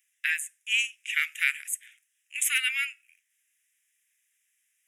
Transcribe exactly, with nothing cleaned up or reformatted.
از این کمتر هست. مسلماً